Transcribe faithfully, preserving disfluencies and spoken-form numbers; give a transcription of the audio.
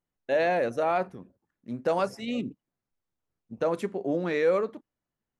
É, exato. Então, assim, então, tipo, um euro, tu